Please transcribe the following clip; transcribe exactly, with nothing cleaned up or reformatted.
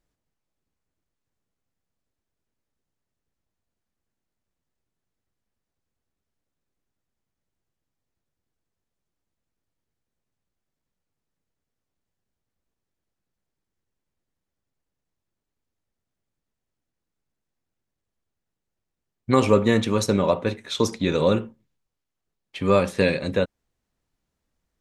Non, je vois bien, tu vois, ça me rappelle quelque chose qui est drôle. Tu vois, c'est intéressant.